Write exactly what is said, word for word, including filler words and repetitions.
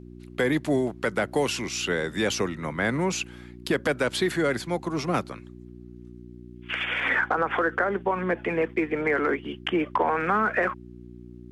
περίπου πεντακόσιους διασωληνωμένους και πενταψήφιο αριθμό κρουσμάτων. Αναφορικά λοιπόν με την επιδημιολογική εικόνα, έχουμε